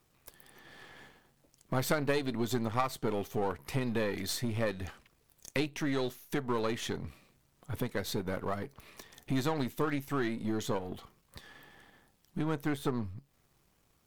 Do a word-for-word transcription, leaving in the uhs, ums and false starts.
My son David was in the hospital for ten days. He had atrial fibrillation. I think I said that right. He is only thirty-three years old. We went through some